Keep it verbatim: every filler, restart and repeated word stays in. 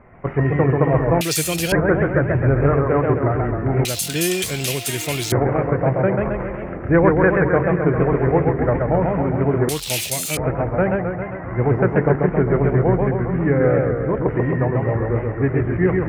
Notre émission, nous sommes ensemble, c'est en direct. Vous nous appelez, un numéro de téléphone le zéro un cinquante-cinq zéro sept cinquante-six zéro zéro depuis la France, ou le zéro zéro trente-trois un cinquante-cinq zéro sept cinquante-six zéro zéro depuis d'autres pays, dans le V D sûr.